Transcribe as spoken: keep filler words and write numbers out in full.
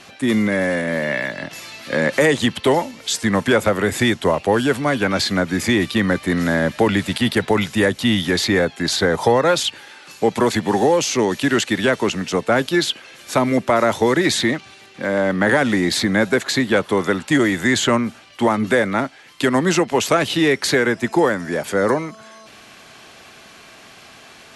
την ε, ε, Αίγυπτο, στην οποία θα βρεθεί το απόγευμα για να συναντηθεί εκεί με την ε, πολιτική και πολιτιακή ηγεσία της ε, χώρας. Ο Πρωθυπουργός, ο κύριος Κυριάκος Μητσοτάκης, θα μου παραχωρήσει ε, μεγάλη συνέντευξη για το δελτίο ειδήσεων του Αντένα και νομίζω πως θα έχει εξαιρετικό ενδιαφέρον.